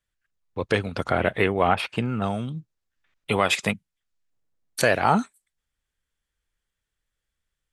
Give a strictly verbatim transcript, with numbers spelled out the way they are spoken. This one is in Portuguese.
Boa pergunta, cara. Eu acho que não. Eu acho que tem. Será?